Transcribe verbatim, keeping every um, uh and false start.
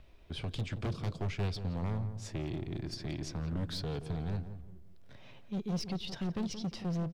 sur qui tu peux te raccrocher à ce moment-là, c'est, c'est, c'est un luxe phénoménal. Et est-ce que tu te rappelles ce qui te faisait